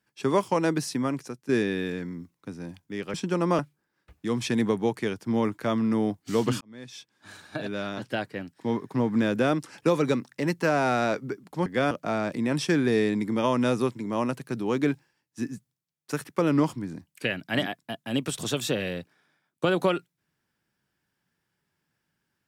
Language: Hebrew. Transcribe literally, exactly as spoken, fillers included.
שבוע האחרון היה בסימן קצת אה, כזה, להיראה שג'ון אמר, יום שני בבוקר, אתמול קמנו לא בחמש, אלא אתה, כן. כמו, כמו בני אדם. לא, אבל גם אין את ה... כמו גר, העניין של נגמרה העונה הזאת, נגמרה עונת הכדורגל, זה, זה, צריך טיפה לנוח מזה. כן, אני, אני פשוט חושב ש... קודם כל,